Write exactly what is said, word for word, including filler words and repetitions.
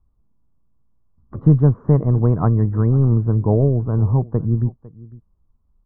to just sit and wait on your dreams and goals and hope that you be